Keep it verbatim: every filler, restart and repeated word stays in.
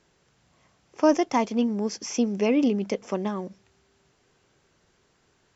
further tightening moves seem very limited for now.